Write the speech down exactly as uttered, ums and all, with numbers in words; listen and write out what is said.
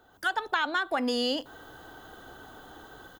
ก็ต้องตามมากกว่านี้